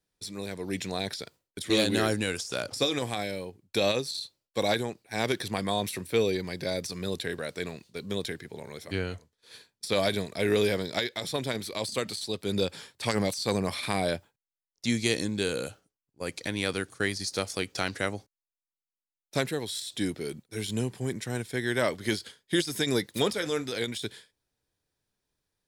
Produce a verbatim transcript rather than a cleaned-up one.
doesn't really have a regional accent. It's really yeah, weird. No, I've noticed that. Southern Ohio does, but I don't have it because my mom's from Philly and my dad's a military brat. They don't, the military people don't really fuck yeah. with them. So I don't, I really haven't, I, I sometimes I'll start to slip into talking about Southern Ohio. Do you get into like any other crazy stuff like time travel? Time travel's stupid. There's no point in trying to figure it out because here's the thing, like once I learned that I understood,